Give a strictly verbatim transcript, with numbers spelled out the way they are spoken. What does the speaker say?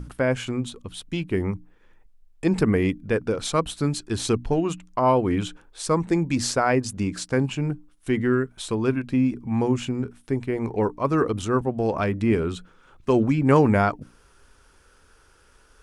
fashions of speaking intimate that the substance is supposed always something besides the extension, figure, solidity, motion, thinking, or other observable ideas, though we know not